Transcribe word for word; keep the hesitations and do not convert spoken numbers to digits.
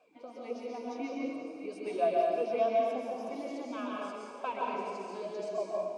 Os legislativos e os melhores projetos são selecionados para estes dias de